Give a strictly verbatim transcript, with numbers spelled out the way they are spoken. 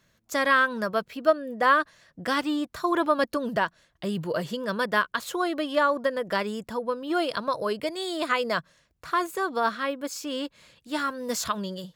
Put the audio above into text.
ꯆꯔꯥꯡꯅꯕ ꯐꯤꯚꯝꯗ ꯒꯥꯔꯤ ꯊꯧꯔꯕ ꯃꯇꯨꯡꯗ ꯑꯩꯕꯨ ꯑꯍꯤꯡ ꯑꯃꯗ ꯑꯁꯣꯏꯕ ꯌꯥꯎꯗꯅ ꯒꯥꯔꯤ ꯊꯧꯕ ꯃꯤꯑꯣꯏ ꯑꯃ ꯑꯣꯏꯒꯅꯤ ꯍꯥꯏꯅ ꯊꯥꯖꯕ ꯍꯥꯏꯕꯁꯤ ꯌꯥꯝꯅ ꯁꯥꯎꯅꯤꯡꯢ ꯫